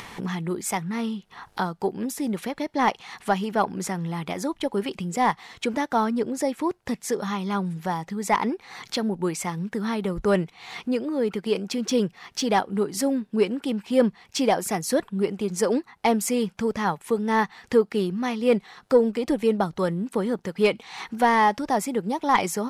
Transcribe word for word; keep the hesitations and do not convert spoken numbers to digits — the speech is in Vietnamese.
Hà Nội sáng nay uh, cũng xin được phép khép lại và hy vọng rằng là đã giúp cho quý vị thính giả chúng ta có những giây phút thật sự hài lòng và thư giãn trong một buổi sáng thứ hai đầu tuần. Những người thực hiện chương trình: chỉ đạo nội dung Nguyễn Kim Khiêm, chỉ đạo sản xuất Nguyễn Tiến Dũng, em xê Thu Thảo Phương Nga, thư ký Mai Liên cùng kỹ thuật viên Bảo Tuấn phối hợp thực hiện. Và Thu Thảo xin được nhắc lại số